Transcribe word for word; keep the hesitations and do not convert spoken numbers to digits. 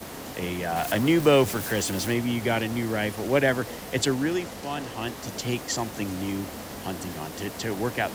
a, uh, a new bow for Christmas. Maybe you got a new rifle, whatever. It's a really fun hunt to take something new hunting on, to, to work out